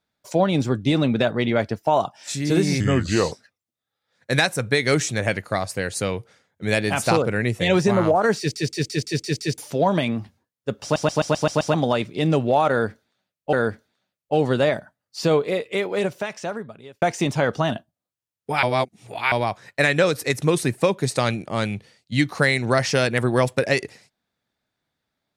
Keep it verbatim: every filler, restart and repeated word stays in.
Californians were dealing with that radioactive fallout. Jeez. So this is no joke. And that's a big ocean that had to cross there. So, I mean, that didn't Absolutely. stop it or anything. And it was wow. in the water system, just, just, just, just, just forming the plasma life in the water over, over there. So it, it it affects everybody. It affects the entire planet. Wow, wow, wow, wow. And I know it's it's mostly focused on on Ukraine, Russia, and everywhere else, but I,